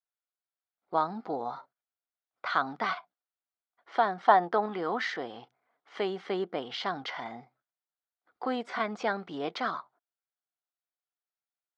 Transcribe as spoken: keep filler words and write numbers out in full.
王勃，唐代。泛泛东流水，霏霏北上尘。归参将别照，